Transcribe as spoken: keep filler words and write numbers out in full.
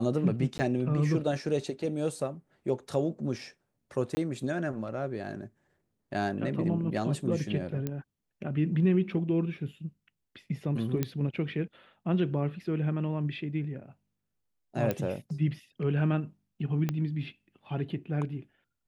Anladın mı? Bir kendimi bir Anladım. şuradan şuraya çekemiyorsam yok tavukmuş, proteinmiş ne önemi var abi yani? Yani Ya ne bileyim tamamen yanlış mı farklı hareketler düşünüyorum? ya. Ya bir, bir nevi çok doğru düşünüyorsun. İslam Hı hı. psikolojisi buna çok şey. Ancak barfix öyle hemen olan bir şey değil ya. Evet Barfix, evet. dips öyle hemen yapabildiğimiz bir şey- hareketler değil.